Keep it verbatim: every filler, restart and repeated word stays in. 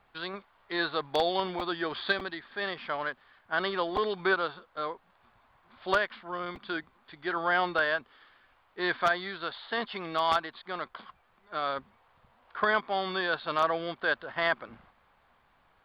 is a bowline with a Yosemite finish on it. I need a little bit of uh, flex room to, to get around that. If I use a cinching knot, it's going to uh, crimp on this, and I don't want that to happen.